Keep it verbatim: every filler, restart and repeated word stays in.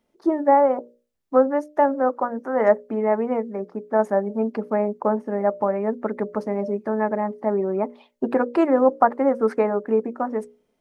Quién sabe, pues ves tan feo con esto de las pirámides de Egipto, o sea, dicen que fue construida por ellos porque pues se necesita una gran sabiduría y creo que luego parte de sus jeroglíficos es